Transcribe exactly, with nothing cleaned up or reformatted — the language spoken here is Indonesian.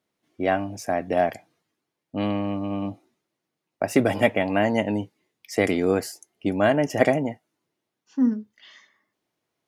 Yang sadar. Hmm, pasti banyak yang nanya nih, serius, gimana caranya? Hmm.